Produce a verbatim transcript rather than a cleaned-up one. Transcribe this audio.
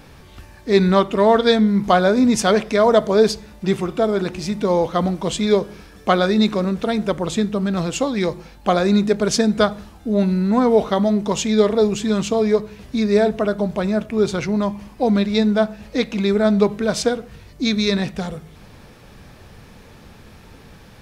En otro orden, Palladini, sabés que ahora podés disfrutar del exquisito jamón cocido Palladini con un treinta por ciento menos de sodio. Palladini te presenta un nuevo jamón cocido reducido en sodio, ideal para acompañar tu desayuno o merienda, equilibrando placer y bienestar.